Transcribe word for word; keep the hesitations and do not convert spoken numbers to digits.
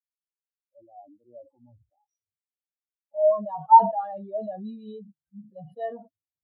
Hola Andrea, ¿cómo estás? Hola Pata y hola Vivi, un placer